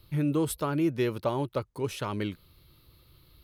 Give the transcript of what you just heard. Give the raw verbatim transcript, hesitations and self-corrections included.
ہندوستانی دیوتاؤں تک کو شامل